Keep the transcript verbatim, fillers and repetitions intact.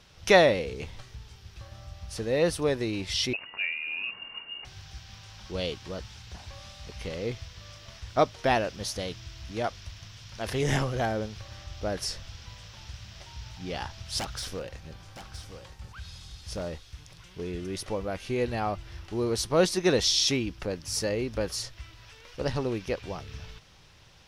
Okay. So there's where the sheep... Wait, what? Okay. Oh, bad mistake. Yep. I think that would happen. But... yeah. Sucks for it. It sucks for it. So... we respawn back here. Now, we were supposed to get a sheep, I'd say, but... where the hell do we get one?